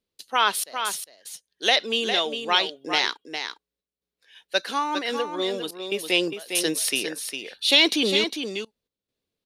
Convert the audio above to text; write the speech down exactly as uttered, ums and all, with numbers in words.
process. process. Let me Let know me right, know right now. now. The calm, the in, calm the in the room was anything but sincere. sincere. Shanti, Shanti knew. knew